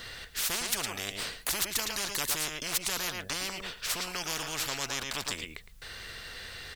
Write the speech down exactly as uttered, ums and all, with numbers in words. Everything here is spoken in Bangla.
সেই জন্যে খ্রিস্টানদের কাছে ইস্টারের ডিম শূন্যগর্ভ সমাধির প্রতীক।